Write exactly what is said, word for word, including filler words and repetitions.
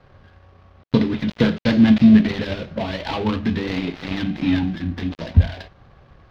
so that we can start segmenting the data by hour of the day, A M, P M, and things like that.